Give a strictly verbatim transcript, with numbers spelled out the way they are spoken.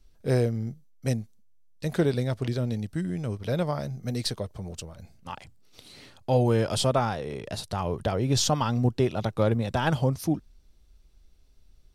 Øhm, men den kører lidt længere på literen end i byen og ude på landevejen, men ikke så godt på motorvejen. Nej. Og, øh, og så er der, øh, altså, der, er jo, der er jo ikke så mange modeller, der gør det mere. Der er en håndfuld